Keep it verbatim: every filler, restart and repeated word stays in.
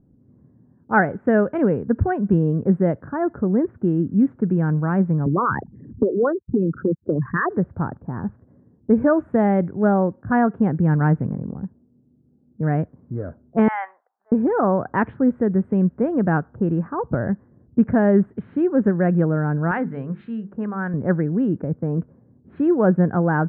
All right, so anyway, the point being is that Kyle Kulinski used to be on Rising a lot, but once he and Crystal had this podcast, The Hill said, well, Kyle can't be on Rising anymore. You're right? Yeah. And The Hill actually said the same thing about Katie Halper, because she was a regular on Rising. She came on every week, I think. She wasn't allowed